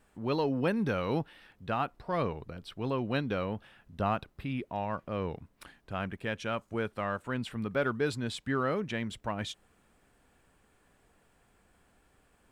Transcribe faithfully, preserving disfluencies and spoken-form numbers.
willow window dot pro. That's willow window dot pro. Time to catch up with our friends from the Better Business Bureau. James Price